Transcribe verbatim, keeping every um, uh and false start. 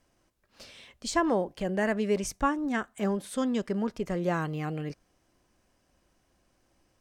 Diciamo che andare a vivere in Spagna è un sogno che molti italiani hanno nel